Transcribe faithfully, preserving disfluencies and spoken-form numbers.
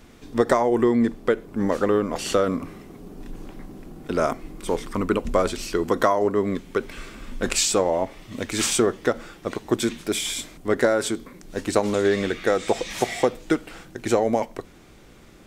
вакаарулуунгиппат иммакалуун арлаан ила сорл канапинерпаасиллу вакаарулуунгиппат акиссаваа акисиссуакка апеккутиттас вакаасут акисарнавиангилакка торраттут акисарумаарпак